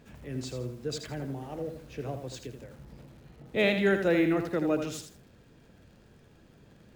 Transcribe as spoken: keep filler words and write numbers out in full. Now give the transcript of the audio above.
And so this kind of model should help us get there. And you're at the North Dakota Legis-